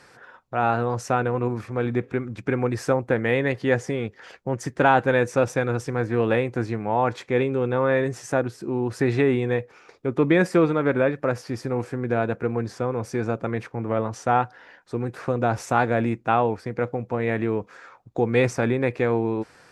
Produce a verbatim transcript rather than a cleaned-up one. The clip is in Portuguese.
para lançar, né, um novo filme ali de, pre- de premonição também, né? Que assim, quando se trata, né, dessas cenas assim mais violentas de morte, querendo ou não, é necessário o C G I, né? Eu tô bem ansioso, na verdade, para assistir esse novo filme da, da Premonição, não sei exatamente quando vai lançar. Sou muito fã da saga ali e tal, sempre acompanho ali o, o começo ali, né? Que é o